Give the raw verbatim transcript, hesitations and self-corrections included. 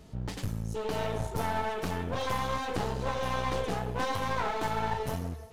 So let's ride, ride, ride, ride.